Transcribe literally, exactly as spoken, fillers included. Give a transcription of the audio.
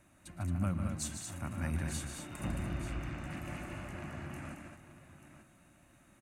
and moments that made us.